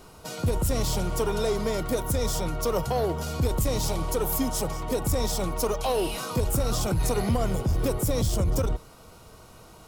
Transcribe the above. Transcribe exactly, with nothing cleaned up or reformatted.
Pay attention to the layman, pay attention to the whole, pay attention to the future, pay attention to the old, pay attention to the money, pay attention to the